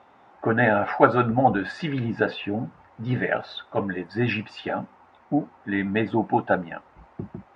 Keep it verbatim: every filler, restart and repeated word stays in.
connaît un foisonnement de civilisations diverses comme les Égyptiens ou les Mésopotamiens.